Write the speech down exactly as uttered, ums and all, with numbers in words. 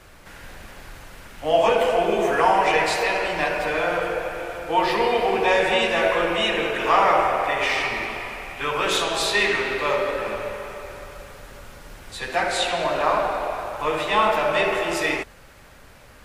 On retrouve l'ange exterminateur au jour où David a commis le grave péché de recenser le peuple. Cette action-là revient à mépriser